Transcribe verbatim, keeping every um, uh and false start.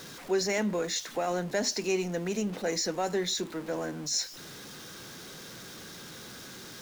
was ambushed while investigating the meeting place of other supervillains.